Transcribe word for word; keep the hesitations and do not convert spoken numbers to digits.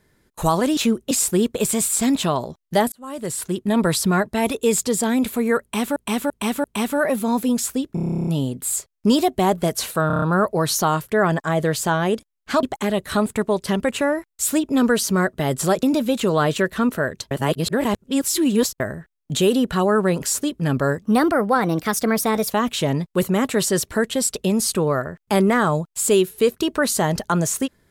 Quality Chewy sleep is essential. That's why the Sleep Number Smart Bed is designed for your ever, ever, ever, ever evolving sleep needs. Need a bed that's firmer or softer on either side? Help at a comfortable temperature? Sleep Number Smart Beds let individualize your comfort. J D Power ranks Sleep Number number one in customer satisfaction with mattresses purchased in-store. And now, save fifty percent on the Sleep